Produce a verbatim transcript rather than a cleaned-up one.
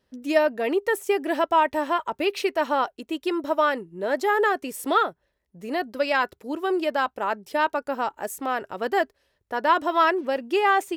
अद्य गणितस्य गृहपाठः अपेक्षितः इति किं भवान् न जानाति स्म? दिनद्वयात् पूर्वं यदा प्राध्यापकः अस्मान् अवदत् तदा भवान् वर्गे आसि।